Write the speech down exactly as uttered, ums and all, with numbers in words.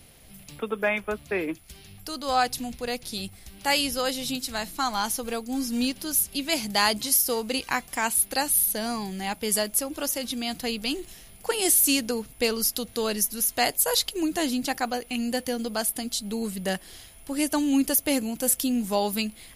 Tudo bem, e você? Tudo ótimo por aqui. Thaís, hoje a gente vai falar sobre alguns mitos e verdades sobre a castração, né? Apesar de ser um procedimento aí bem conhecido pelos tutores dos pets, acho que muita gente acaba ainda tendo bastante dúvida, porque são muitas perguntas que envolvem